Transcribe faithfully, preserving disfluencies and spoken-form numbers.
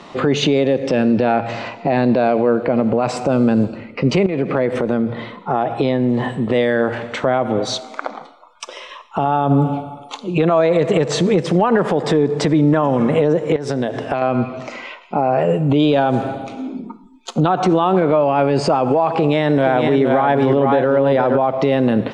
appreciate it, and uh, and uh, we're going to bless them and continue to pray for them uh, in their travels. Um, you know, it, it's it's wonderful to to be known, isn't it? Um, uh, the um, not too long ago, I was uh, walking in. Uh, we arrived a little bit early. I walked in and.